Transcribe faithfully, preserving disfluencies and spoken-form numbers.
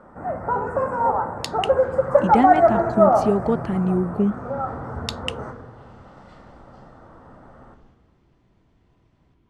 ìdá mẹ́ta kan ti ọgọ́ta ní ogún.